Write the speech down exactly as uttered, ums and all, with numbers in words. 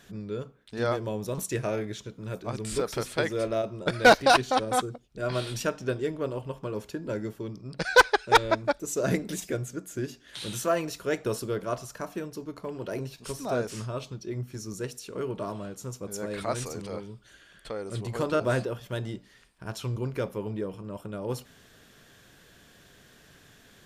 finde, die ja. mir immer umsonst die Haare geschnitten hat in Ach, so einem Luxusfriseurladen an der Friedrichstraße. Ja, Mann, und ich habe die dann irgendwann auch nochmal auf Tinder gefunden. ähm, das war eigentlich ganz witzig. Und das war eigentlich korrekt. Du hast sogar gratis Kaffee und so bekommen und eigentlich kostet nice. halt so ein Haarschnitt irgendwie so sechzig Euro damals. Das war zwei Euro neunzehn ja, krass, Alter. Oder so. Teuer, das und die konnte aber halt auch, ich meine, die hat schon einen Grund gehabt, warum die auch noch in der Ausbildung